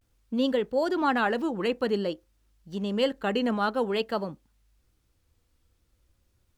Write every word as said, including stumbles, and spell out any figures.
நீங்கள் போதுமான அளவு உழைப்பதில்லை. இனிமேல் கடினமாக உழைக்கவும்.